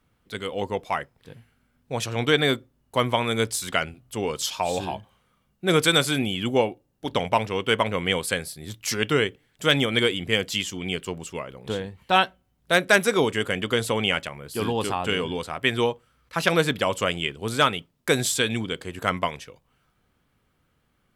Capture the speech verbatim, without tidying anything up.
这个 Oracle Park， 对，哇，小熊队那个官方那个质感做的超好，那个真的是你如果不懂棒球，对棒球没有 sense， 你是绝对就算你有那个影片的技术，你也做不出来的东西。对，当然，但但这个我觉得可能就跟 Sonya 讲的是有落差，对，有落差，变成说它相对是比较专业的，或是让你更深入的可以去看棒球。